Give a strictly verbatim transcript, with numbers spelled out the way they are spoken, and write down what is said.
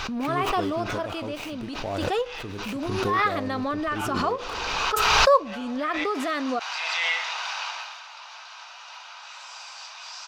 मलाई त लोथर्के देख्ने बित्तिकै ढुङ्गा हान्न मन लाग्छ हौ। कस्तो घिनलाग्दो जानवर।